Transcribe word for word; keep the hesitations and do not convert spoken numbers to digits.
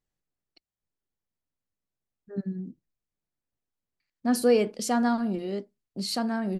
嗯，那所以相当于相当于